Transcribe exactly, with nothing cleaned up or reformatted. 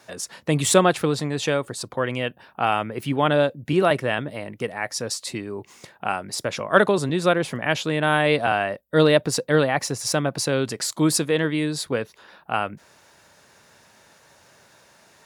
Thank you so much for listening to the show, for supporting it. Um, if you want to be like them and get access to um, special articles and newsletters from Ashley and I, uh, early episode, early access to some episodes, exclusive interviews with um,